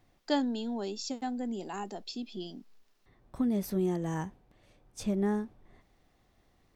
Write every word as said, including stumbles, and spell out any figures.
更名为香格里拉的批评。孔内松亚拉，且呢，